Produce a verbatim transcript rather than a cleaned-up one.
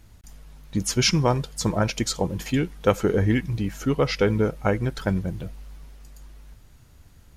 Die Zwischenwand zum Einstiegsraum entfiel, dafür erhielten die Führerstände eigene Trennwände.